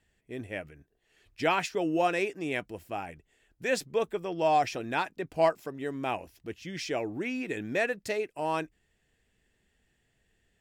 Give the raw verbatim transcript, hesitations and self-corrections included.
in heaven. Joshua one eight in the Amplified. This book of the law shall not depart from your mouth, but you shall read and meditate on